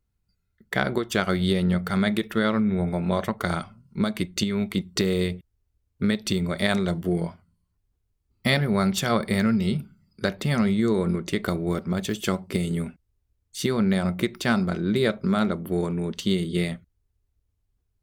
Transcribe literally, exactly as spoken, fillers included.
Ka gucako yenyo ka ma gitwero nwongo motoka ma kitingo ki ter me tingo en labwor. En i wang cawa enoni, latino yo nu tye ka wot ma cocok kenyo, ci oneno kit can malit ma labwor nu tye iye.